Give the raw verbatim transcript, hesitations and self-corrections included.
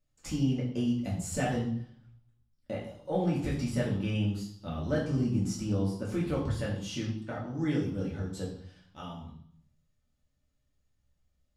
eight and seven. Only fifty-seven games, uh, led the league in steals. The free throw percentage shoot uh, really, really hurts him. Um,